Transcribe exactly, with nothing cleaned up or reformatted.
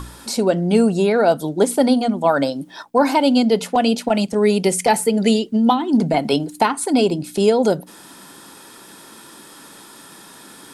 To a new year of listening and learning. We're heading into twenty twenty-three discussing the mind-bending, fascinating field of